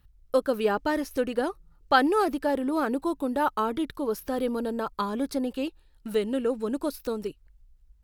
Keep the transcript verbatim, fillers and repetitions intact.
ఒక వ్యాపారస్తుడిగా, పన్ను అధికారులు అనుకోకుండా ఆడిట్కు వస్తారేమోనన్న ఆలోచనకే వెన్నులో వణుకొస్తోంది.